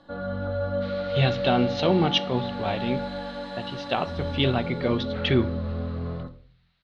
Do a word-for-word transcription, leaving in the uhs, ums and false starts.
He has done so much ghostwriting that he starts to feel like a ghost too.